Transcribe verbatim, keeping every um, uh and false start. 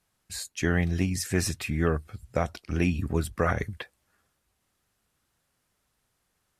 During Lee's visit to Europe that Lee was bribed.